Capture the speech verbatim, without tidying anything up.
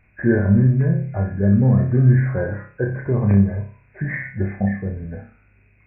Claire Milnet a également un demi-frère, Hector Milnet, fils de François Milnet.